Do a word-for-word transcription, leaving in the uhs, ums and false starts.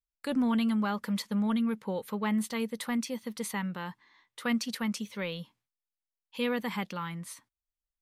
Good morning and welcome to the morning report for Wednesday, the twentieth of December, twenty twenty-three. Here are the headlines.